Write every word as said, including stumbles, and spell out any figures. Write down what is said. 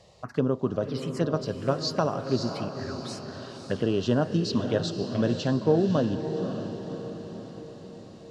Počátkem roku dva tisíce dvacet dva stala akvizicí Eros. Petr je ženatý s maďarskou Američankou, mají